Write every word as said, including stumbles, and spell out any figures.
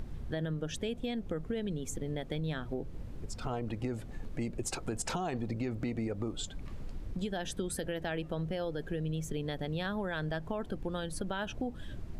dhe në mbështetjen për kryeministrin Netanyahu. It's time to give it's it's time to give Bibi a boost. Gjithashtu sekretari Pompeo dhe kryeministri Netanyahu ranë dakord të punojnë së bashku